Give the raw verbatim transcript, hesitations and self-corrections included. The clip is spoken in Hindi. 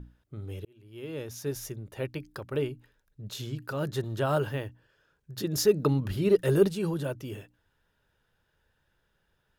मेरे लिए ऐसे सिंथेटिक कपड़े जी का जंजाल हैं जिनसे गंभीर एलर्जी हो जाती है।